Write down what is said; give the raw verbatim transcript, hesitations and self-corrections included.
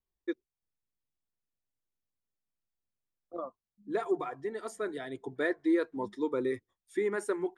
اه لا، وبعدين اصلا يعني الكوبايات ديت مطلوبه ليه؟ في مثلا ممكن